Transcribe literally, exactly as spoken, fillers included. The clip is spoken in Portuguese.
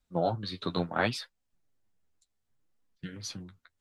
normas e tudo mais. Sim, sim.